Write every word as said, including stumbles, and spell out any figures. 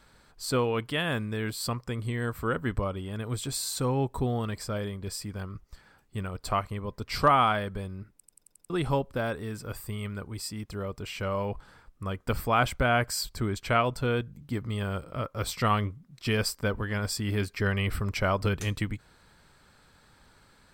So again, there's something here for everybody. And it was just so cool and exciting to see them, you know, talking about the tribe, and really hope that is a theme that we see throughout the show. Like the flashbacks to his childhood give me a, a, a strong gist that we're going to see his journey from childhood into be-